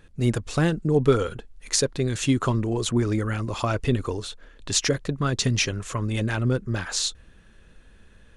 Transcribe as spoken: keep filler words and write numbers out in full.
Neither plant nor bird, excepting a few condors wheeling around the higher pinnacles, distracted my attention from the inanimate mass.